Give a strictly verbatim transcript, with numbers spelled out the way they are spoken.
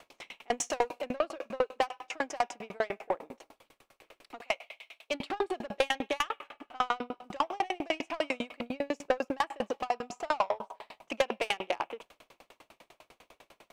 And so, and those are, those, that turns out to be very important. Okay, in terms of the band gap, um, don't let anybody tell you you can use those methods by themselves to get a band gap.